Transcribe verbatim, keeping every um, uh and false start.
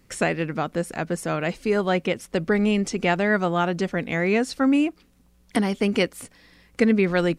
excited about this episode. I feel like it's the bringing together of a lot of different areas for me. And I think it's going to be really